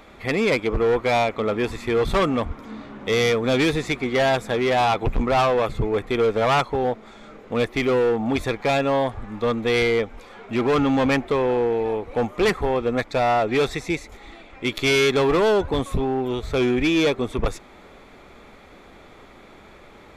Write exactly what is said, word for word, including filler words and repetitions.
Que provoca con la diócesis de Osorno, eh, una diócesis que ya se había acostumbrado a su estilo de trabajo, un estilo muy cercano, donde llegó en un momento complejo de nuestra diócesis y que logró con su sabiduría, con su paciencia,